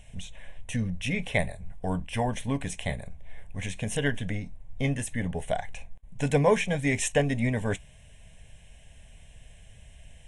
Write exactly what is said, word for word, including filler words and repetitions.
to G canon, or George Lucas canon, which is considered to be indisputable fact. The demotion of the extended universe